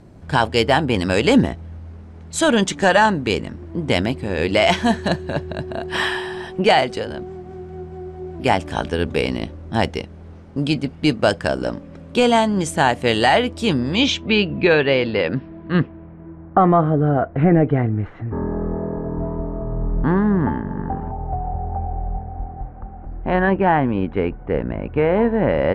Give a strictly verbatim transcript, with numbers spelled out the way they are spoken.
Kavga eden benim, öyle mi? Sorun çıkaran benim. Demek öyle. Gel canım. Gel kaldır beni. Hadi. Gidip bir bakalım. Gelen misafirler kimmiş bir görelim. Hı. Ama hala Hena gelmesin. Hmm. Hena gelmeyecek demek. Evet.